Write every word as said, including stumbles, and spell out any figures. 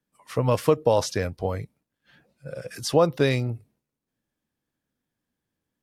from a football standpoint, uh, it's one thing